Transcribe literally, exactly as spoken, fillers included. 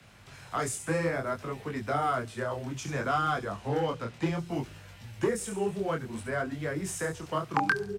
A espera, a tranquilidade, o itinerário, a rota, tempo desse novo ônibus, né? A linha I sete quatro um.